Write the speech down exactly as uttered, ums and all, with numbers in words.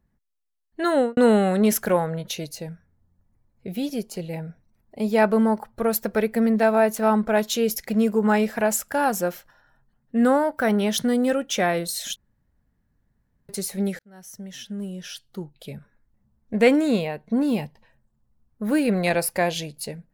Ну, ну, не скромничайте. Видите ли, я бы мог просто порекомендовать вам прочесть книгу моих рассказов, но, конечно, не ручаюсь, что в них на смешные штуки. Да нет, нет, вы мне расскажите.